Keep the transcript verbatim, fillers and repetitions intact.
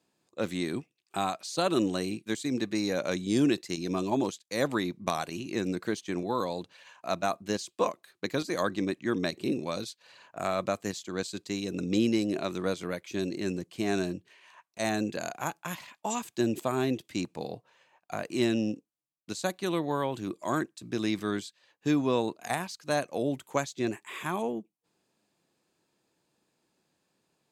of you, uh, suddenly there seemed to be a, a unity among almost everybody in the Christian world about this book, because the argument you're making was uh, about the historicity and the meaning of the resurrection in the canon. And uh, I, I often find people uh, in the secular world who aren't believers who will ask that old question, how